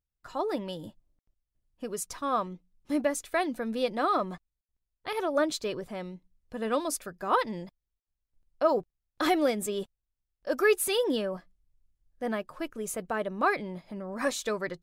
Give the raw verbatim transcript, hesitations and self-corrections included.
calling me. It was Tom, my best friend from Vietnam. I had a lunch date with him, but I'd almost forgotten. "Oh, I'm Lindsay. Uh, great seeing you." Then I quickly said bye to Martin and rushed over to